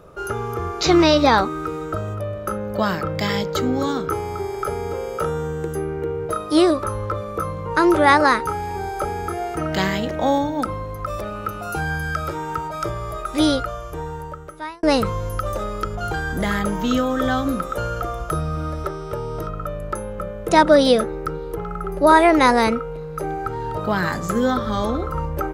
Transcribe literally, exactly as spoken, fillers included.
Tomato. Quả cà chua. U. Umbrella. Cái ô. V. Violin. Đàn violon. W. Watermelon. Quả dưa hấu.